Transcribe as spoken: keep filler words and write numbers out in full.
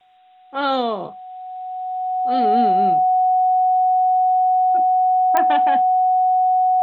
ああ、うんうんうん。